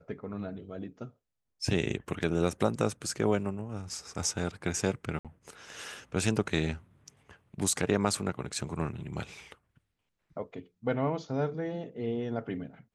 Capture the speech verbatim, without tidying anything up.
con un animalito. Sí, porque el de las plantas, pues qué bueno, ¿no? Haz- Hacer crecer, pero, pero siento que buscaría más una conexión con un animal. Ok, bueno, vamos a darle eh, la primera.